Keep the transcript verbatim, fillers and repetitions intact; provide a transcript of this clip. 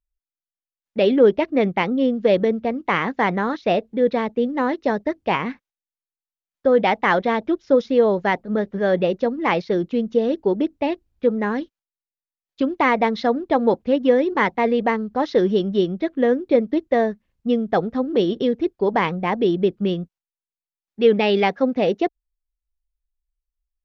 Đẩy lùi các nền tảng nghiêng về bên cánh tả và nó sẽ đưa ra tiếng nói cho tất cả. Tôi đã tạo ra Truth Social và tê em giê để chống lại sự chuyên chế của Big Tech, Trump nói. Chúng ta đang sống trong một thế giới mà Taliban có sự hiện diện rất lớn trên Twitter, nhưng Tổng thống Mỹ yêu thích của bạn đã bị bịt miệng. Điều này là không thể chấp